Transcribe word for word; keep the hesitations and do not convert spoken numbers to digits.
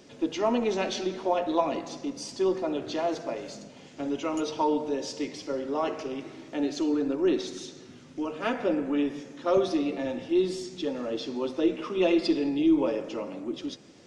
The drumming is actually quite light. It's still kind of jazz-based, and the drummers hold their sticks very lightly, and it's all in the wrists. What happened with Cozy and his generation was they created a new way of drumming, which was